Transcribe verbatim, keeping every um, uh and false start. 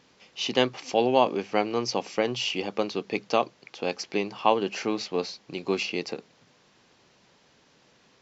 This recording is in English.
she then followed up with remnants of French she happened to picked up to explain how the truce was negotiated